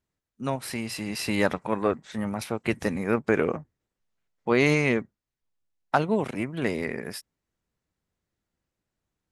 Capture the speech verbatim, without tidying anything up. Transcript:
No, sí, sí, sí, ya recuerdo el sueño más feo que he tenido, pero fue algo horrible. es-